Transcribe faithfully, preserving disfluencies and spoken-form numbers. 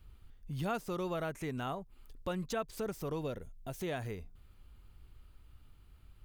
ह्या सरोवराचे नाव पंचाप्सर सरोवर असे आहे.